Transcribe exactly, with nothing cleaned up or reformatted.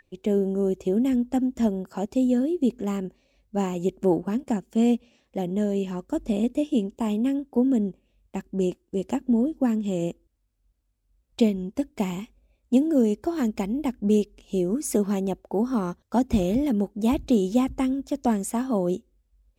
trừ người thiểu năng tâm thần khỏi thế giới việc làm và dịch vụ quán cà phê là nơi họ có thể thể hiện tài năng của mình, đặc biệt về các mối quan hệ. Trên tất cả, những người có hoàn cảnh đặc biệt hiểu sự hòa nhập của họ có thể là một giá trị gia tăng cho toàn xã hội.